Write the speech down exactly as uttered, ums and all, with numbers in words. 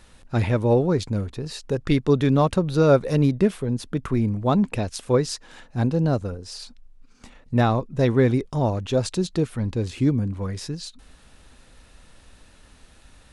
I have always noticed that people do not observe any difference between one cat's voice and another's. Now, they really are just as different as human voices.